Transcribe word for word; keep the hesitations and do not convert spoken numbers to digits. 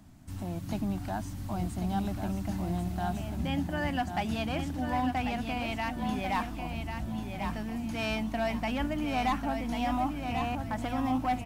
Eh, técnicas o enseñarle técnicas de ventas. Dentro de los talleres hubo un taller que era liderazgo. Entonces dentro del taller de liderazgo teníamos que hacer una encuesta